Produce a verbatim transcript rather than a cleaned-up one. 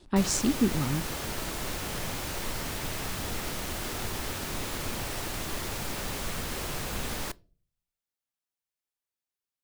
I see you are.